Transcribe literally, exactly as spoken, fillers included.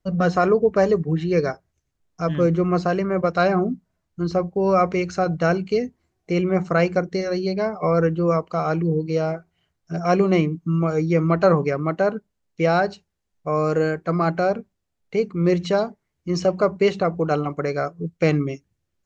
मसालों को पहले भूजिएगा। आप हम्म। जो मसाले मैं बताया हूँ उन सबको आप एक साथ डाल के तेल में फ्राई करते रहिएगा। और जो आपका आलू हो गया, आलू नहीं, म, ये मटर हो गया, मटर, प्याज और टमाटर, ठीक, मिर्चा, इन सब का पेस्ट आपको डालना पड़ेगा पैन में।